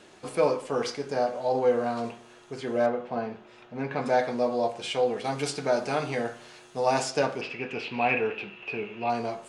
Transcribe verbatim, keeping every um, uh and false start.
Fill it first, get that all the way around with your rabbet plane, and then come back and level off the shoulders. I'm just about done here. The last step is to get this miter to, to line up